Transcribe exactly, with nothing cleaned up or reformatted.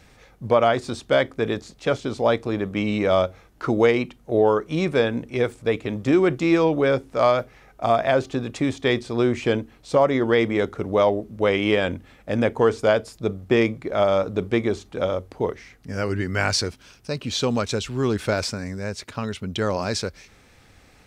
but I suspect that it's just as likely to be uh, Kuwait, or even if they can do a deal with, uh, uh, as to the two-state solution, Saudi Arabia could well weigh in. And of course, that's the big, uh, the biggest uh, push. Yeah, that would be massive. Thank you so much. That's really fascinating. That's Congressman Darrell Issa.